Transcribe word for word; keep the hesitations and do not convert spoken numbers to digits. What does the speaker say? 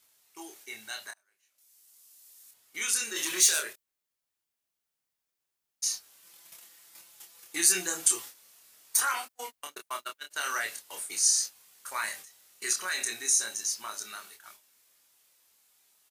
to in that direction. Using the judiciary, using them to trample on the fundamental right of his client. His client in this sense is Mazi Nnamdi Kanu.